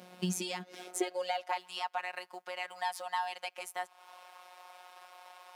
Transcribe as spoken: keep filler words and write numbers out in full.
Policía, según la alcaldía, para recuperar una zona verde que está